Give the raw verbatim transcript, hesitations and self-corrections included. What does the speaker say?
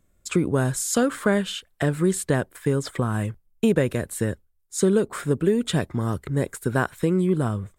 Streetwear so fresh, every step feels fly. eBay gets it. So look for the blue check mark next to that thing you love.